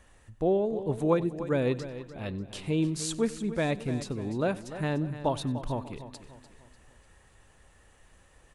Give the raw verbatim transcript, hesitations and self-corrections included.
Ball avoided the red and came swiftly back into the left-hand bottom pocket.